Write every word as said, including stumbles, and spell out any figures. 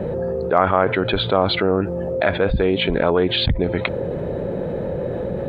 dihydrotestosterone, F S H and L H significant.